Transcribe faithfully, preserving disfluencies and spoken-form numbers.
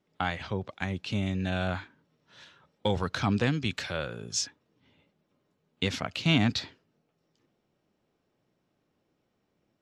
I hope I can uh, overcome them, because if I can't,